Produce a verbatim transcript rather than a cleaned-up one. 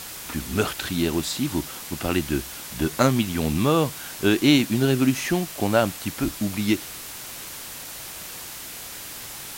plus meurtrière aussi. Vous, vous parlez de, de un million de morts euh, et une révolution qu'on a un petit peu oubliée.